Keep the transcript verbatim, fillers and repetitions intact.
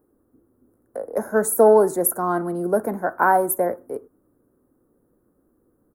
her soul is just gone. When you look in her eyes, there,